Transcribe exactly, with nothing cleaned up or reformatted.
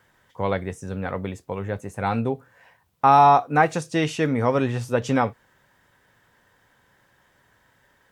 škole, kde si zo mňa robili spolužiaci srandu. A najčastejšie mi hovorili, že sa začínam